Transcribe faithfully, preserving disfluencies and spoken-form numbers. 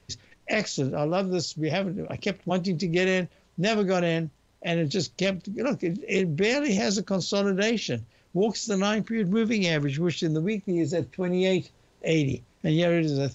excellent. I love this. We haven't. I kept wanting to get in, never got in, and it just kept. Look, it, it barely has a consolidation. Walks the nine-period moving average, which in the weekly is at twenty-eight eighty, and here it is at